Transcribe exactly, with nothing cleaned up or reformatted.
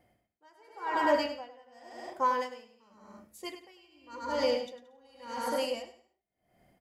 வசைபாடுவதில் வல்லவர் காலமே சிறுபையின் மகள் என்ற நூலின் ஆசிரியர்